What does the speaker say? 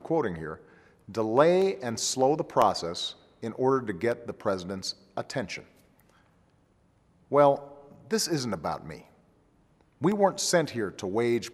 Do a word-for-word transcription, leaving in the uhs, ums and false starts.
quoting here, delay and slow the process in order to get the president's attention. Well, this isn't about me. We weren't sent here to wage